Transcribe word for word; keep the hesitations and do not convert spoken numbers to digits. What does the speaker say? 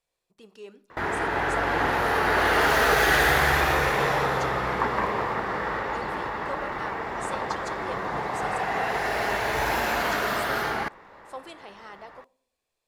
Tìm kiếm. Phóng viên Hải Hà đã có